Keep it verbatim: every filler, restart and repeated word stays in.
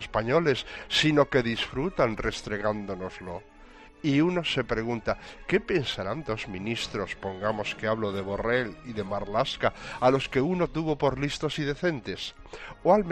españoles, sino que disfrutan restregándonoslo. Y uno se pregunta, ¿qué pensarán dos ministros, pongamos que hablo de Borrell y de Marlaska, a los que uno tuvo por listos y decentes? O al